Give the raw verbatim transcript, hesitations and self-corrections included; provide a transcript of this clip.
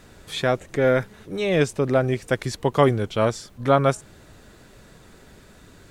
w siatkę. Nie jest to dla nich taki spokojny czas. Dla nas